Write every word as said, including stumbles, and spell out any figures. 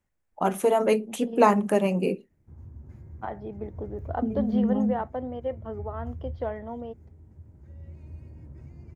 और फिर हम एक ट्रिप जी प्लान करेंगे। हाँ जी, बिल्कुल बिल्कुल। अब तो जीवन हम्म, व्यापन मेरे भगवान के चरणों में।